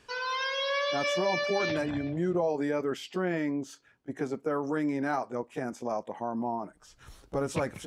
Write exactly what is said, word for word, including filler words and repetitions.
Now, it's real important that you mute all the other strings, because if they're ringing out, they'll cancel out the harmonics. But it's like